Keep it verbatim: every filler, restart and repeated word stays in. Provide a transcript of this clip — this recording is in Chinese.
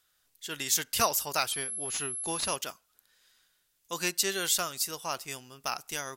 这里是跳槽大学，我是郭校长。OK， 接着上一期的话题，我们把第二